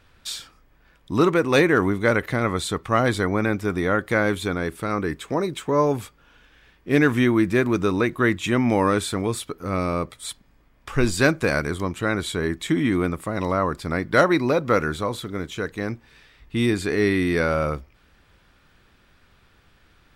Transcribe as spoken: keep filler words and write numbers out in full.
A little bit later, we've got a kind of a surprise. I went into the archives and I found a twenty twelve interview we did with the late, great Jim Morris, and we'll uh, present that, is what I'm trying to say, to you in the final hour tonight. Darby Ledbetter is also going to check in. He is a uh,